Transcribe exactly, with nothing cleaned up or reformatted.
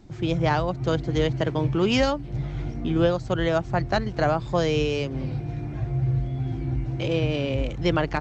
Fines de agosto esto debe estar concluido y luego solo le va a faltar el trabajo de, eh, de marcación